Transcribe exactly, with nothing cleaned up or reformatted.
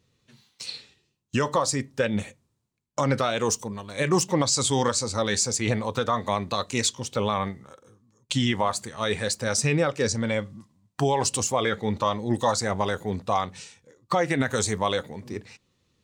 joka sitten annetaan eduskunnalle. Eduskunnassa suuressa salissa siihen otetaan kantaa, keskustellaan kiivaasti aiheesta ja sen jälkeen se menee puolustusvaliokuntaan, ulkoasiainvaliokuntaan, kaiken näköisiin valiokuntiin.